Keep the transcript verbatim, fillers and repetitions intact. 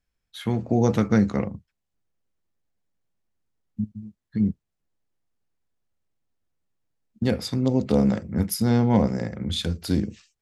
標高が高いから。うん、いや、そんなことはない。夏の山はね、蒸し暑いよ。